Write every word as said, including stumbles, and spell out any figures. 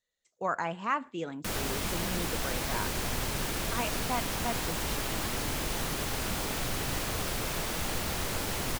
or I have feelings for you, so we need to break up. I that that's just